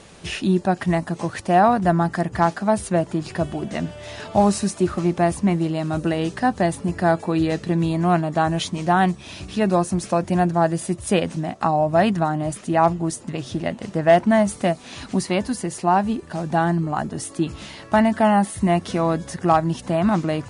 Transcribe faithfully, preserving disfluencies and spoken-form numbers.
ipak nekako hteo da makar kakva svetiljka bude. Ovo su stihovi pesme Williama Blakea, pesnika koji je preminuo na današnji dan hiljadu osamsto dvadeset sedme. a ovaj dvanaesti avgust dve hiljade devetnaeste. u svetu se slavi kao Dan mladosti. Pa neka nas neke od glavnih tema Blakea